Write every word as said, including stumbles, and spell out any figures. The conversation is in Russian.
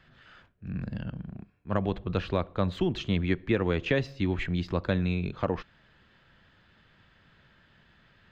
работа подошла к концу, точнее ее первая часть, и в общем есть локальные хорошие.